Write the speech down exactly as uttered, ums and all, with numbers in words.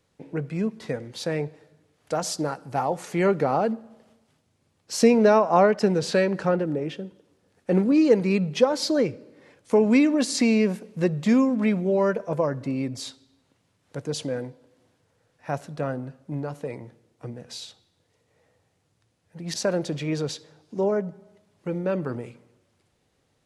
rebuked him, saying, "Dost not thou fear God, seeing thou art in the same condemnation? And we indeed justly, for we receive the due reward of our deeds. But this man hath done nothing amiss." And he said unto Jesus, "Lord, remember me